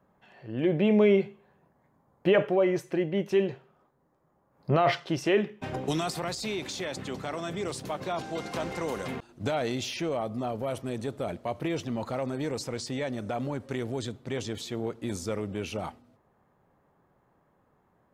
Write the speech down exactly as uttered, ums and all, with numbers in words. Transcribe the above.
Любимый пеплоистребитель наш кисель. У нас в России, к счастью, коронавирус пока под контролем. Да, и еще одна важная деталь. По-прежнему коронавирус россияне домой привозят прежде всего из-за рубежа.